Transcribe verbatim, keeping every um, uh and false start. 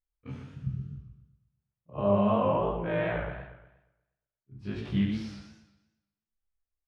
Oh man, it just keeps